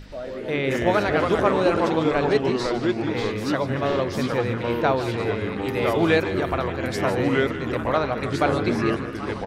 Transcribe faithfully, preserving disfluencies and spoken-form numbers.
Eh, juega en la Cartuja nueve de la noche contra el Betis. Eh, se ha confirmado la ausencia de Militao y de, y de Güler ya para lo que resta de, de temporada, la principal noticia.